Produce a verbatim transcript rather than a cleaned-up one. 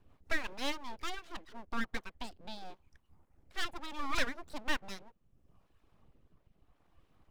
แต่แม่นี้ก็ยังเห็นทำตัวปกติดีใครจะไปรู้เลยว่าเขาคิดแบบนั้น